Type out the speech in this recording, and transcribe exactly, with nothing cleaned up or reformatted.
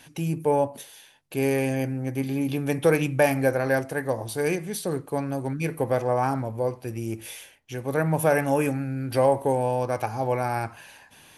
tipo che mm, di- l'inventore di Bang, tra le altre cose. E visto che con, con Mirko parlavamo a volte di, cioè, potremmo fare noi un gioco da tavola